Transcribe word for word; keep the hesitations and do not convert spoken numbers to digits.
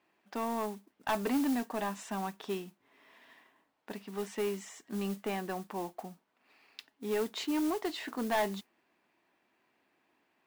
Tô abrindo meu coração aqui para que vocês me entendam um pouco. E eu tinha muita dificuldade